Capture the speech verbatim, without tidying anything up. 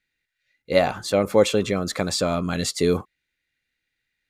Yeah, so unfortunately, Jones kind of saw a minus two.